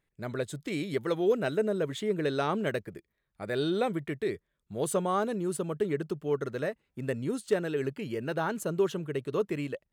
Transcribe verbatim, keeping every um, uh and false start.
நம்மள சுத்தி எவ்வளவோ நல்ல நல்ல விஷயங்கள் எல்லாம் நடக்குது, அதெல்லாம் விட்டுட்டு மோசமான நியூஸ மட்டும் எடுத்துப் போடுறதுல இந்த நியூஸ் சேனல்களுக்கு என்னதான் சந்தோஷம் கிடைக்குதோ தெரியல.